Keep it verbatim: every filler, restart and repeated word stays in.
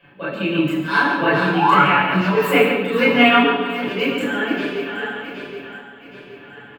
What do you need to, what do you need to have? Don't say, do it now, do it time.